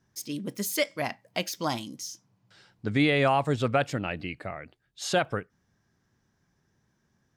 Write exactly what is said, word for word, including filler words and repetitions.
with the SITREP explains. The V A offers a veteran I D card, separate